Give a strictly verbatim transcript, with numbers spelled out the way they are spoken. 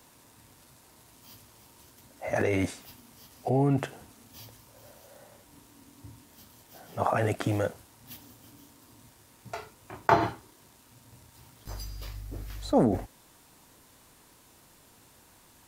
Herrlich. Und noch eine Kieme. So.